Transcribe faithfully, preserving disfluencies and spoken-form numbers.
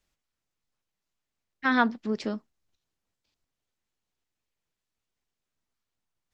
हाँ हाँ, पूछो।